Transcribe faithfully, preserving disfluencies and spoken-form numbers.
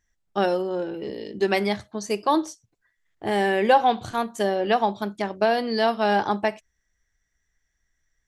euh, de manière conséquente euh, leur empreinte, euh, leur empreinte carbone, leur euh, impact